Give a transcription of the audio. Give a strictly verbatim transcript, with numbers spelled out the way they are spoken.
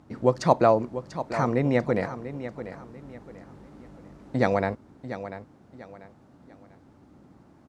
เวิร์กช็อปเราทำได้เนียบกว่านี้อย่างวันนั้นอย่างวันนั้นอย่างวันนั้นอย่างวันนั้น